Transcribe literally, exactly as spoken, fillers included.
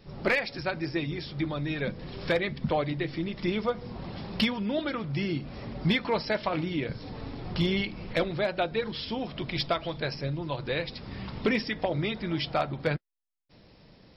prestes a dizer isso de maneira peremptória e definitiva, que o número de microcefalia, que é um verdadeiro surto que está acontecendo no Nordeste, principalmente no estado do Pernambuco,